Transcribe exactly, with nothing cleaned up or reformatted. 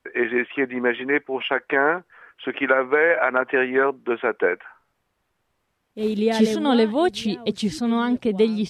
Et j'ai essayé d'imaginer pour chacun ce qu'il avait à l'intérieur de sa tête. Ci sono le voci e ci sono anche degli